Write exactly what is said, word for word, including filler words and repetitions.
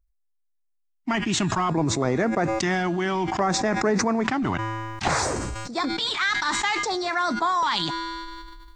Might be some problems later, but uh, we'll cross that bridge when we come to it. You beat up a thirteen-year-old boy.